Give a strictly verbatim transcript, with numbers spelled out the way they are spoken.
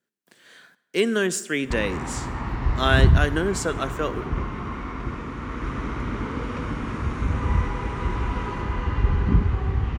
In those three days, I, I noticed that I felt...